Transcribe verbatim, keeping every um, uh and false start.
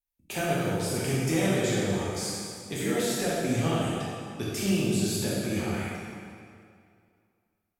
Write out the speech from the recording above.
chemicals that can damage your lungs. If you're a step behind, the team's a step behind.